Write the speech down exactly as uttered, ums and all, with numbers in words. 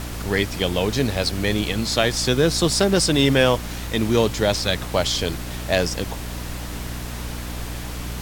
great theologian, has many insights to this. So send us an email and we'll address that question as a